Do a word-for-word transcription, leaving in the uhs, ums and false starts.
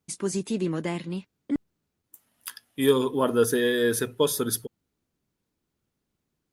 dispositivi moderni? Io, guarda, se, se posso rispondere.